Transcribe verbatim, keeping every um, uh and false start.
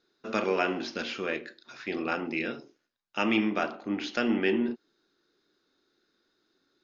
parlants de suec a Finlàndia ha minvat constantment